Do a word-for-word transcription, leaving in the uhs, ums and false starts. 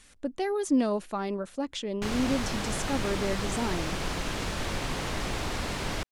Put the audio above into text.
but there was no fine reflection needed to discover their design.